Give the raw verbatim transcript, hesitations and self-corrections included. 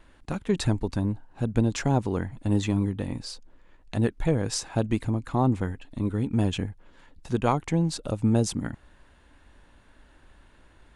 Doctor Templeton had been a traveler in his younger days, and at Paris had become a convert in great measure to the doctrines of Mesmer.